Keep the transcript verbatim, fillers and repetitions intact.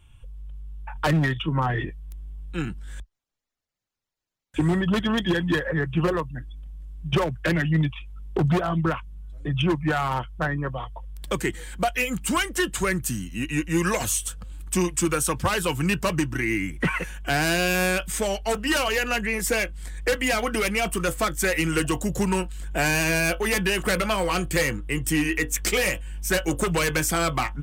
anye chumaye mm community media the development job and a unity obi ambra e ji obi a na back. Okay, but in twenty twenty you, you, you lost to to the surprise of Nipa Bebre. uh, for Obia Oyenadrin said, Ebi, I would do any to the fact that in Lejokukuno, uh, Oya de Kradama one term, until it's clear, say Okobo Ebesaba,